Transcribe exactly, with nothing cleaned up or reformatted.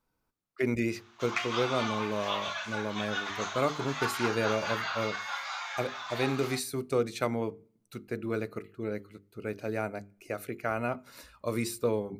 Quindi s quel problema non l'ho non l'ho mai avuto. Però comunque sì, è vero, ho ho ave avendo vissuto, diciamo, tutte e due le culture, cultura italiana che africana, ho visto